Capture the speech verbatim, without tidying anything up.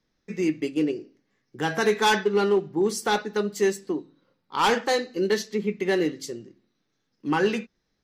The beginning గత రికార్డులను భూస్థాపితం చేస్తూ ఆల్ టైమ్ ఇండస్ట్రీ హిట్ గా నిలిచింది. మళ్ళీ